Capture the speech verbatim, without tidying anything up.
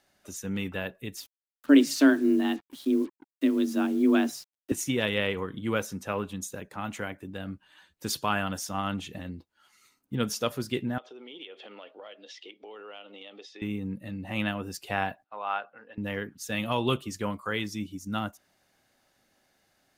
to me that it's pretty certain that he it was uh, U S the C I A or U S intelligence that contracted them to spy on Assange. And, you know, the stuff was getting out to the media of him like riding a skateboard around in the embassy and, and hanging out with his cat a lot. And they're saying, oh, look, he's going crazy. He's nuts.